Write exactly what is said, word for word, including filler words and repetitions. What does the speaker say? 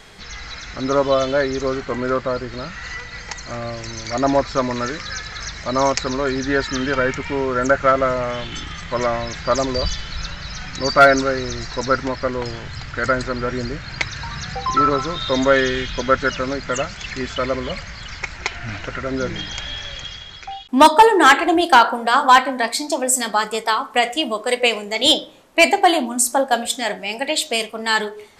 అందులో భాగంగా ఈరోజు తొమ్మిదవ తారీఖున వన మహోత్సవం ఉన్నది. వన మహోత్సవంలో ఈజీఎస్ నుండి రైతుకు రెండు ఎకరాల పొల స్థలంలో నూట ఎనభై కొబ్బరి మొక్కలు కేటాయించడం జరిగింది. ఈరోజు తొంభై కొబ్బరి చెట్లను ఇక్కడ ఈ స్థలంలో పెట్టడం జరిగింది. మొక్కలు నాటడమే కాకుండా వాటిని రక్షించవలసిన బాధ్యత ప్రతి ఒక్కరిపై ఉందని పెద్దపల్లి మున్సిపల్ కమిషనర్ వెంకటేష్ పేర్కొన్నారు.